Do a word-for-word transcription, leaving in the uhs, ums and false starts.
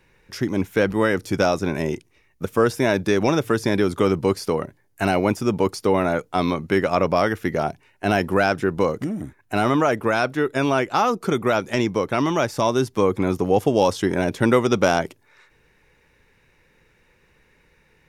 treatment in February of two thousand eight. The first thing I did, one of the first things I did was go to the bookstore. And I went to the bookstore, and I, I'm a big autobiography guy, and I grabbed your book. Mm. And I remember I grabbed your, and like, I could have grabbed any book. I remember I saw this book, and it was The Wolf of Wall Street, and I turned over the back.